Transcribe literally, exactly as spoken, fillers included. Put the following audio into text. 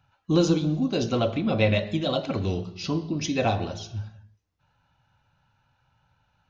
Les avingudes de la primavera i de la tardor són considerables.